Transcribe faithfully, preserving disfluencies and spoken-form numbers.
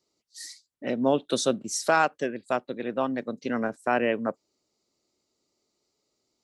eh, molto soddisfatte del fatto che le donne continuano a fare una